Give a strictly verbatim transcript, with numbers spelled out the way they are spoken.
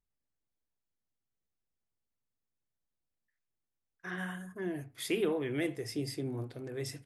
Ah, sí, obviamente, sí, sí, un montón de veces.